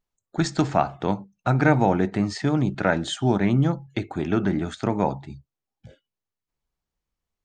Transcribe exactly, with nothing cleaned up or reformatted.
Questo fatto aggravò le tensioni tra il suo regno e quello degli Ostrogoti.